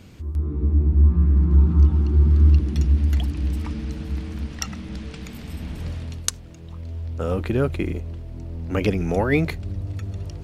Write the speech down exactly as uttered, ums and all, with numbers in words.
Okie dokie. Am I getting more ink?